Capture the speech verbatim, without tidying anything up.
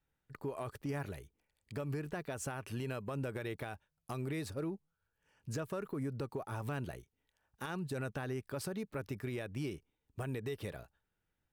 को अख्तियारलाई गम्भीरताका साथ लिन बन्द गरेका अंग्रेजहरू जफरको युद्धको आह्वानलाई आम जनताले कसरी प्रतिक्रिया दिए भन्ने देखेर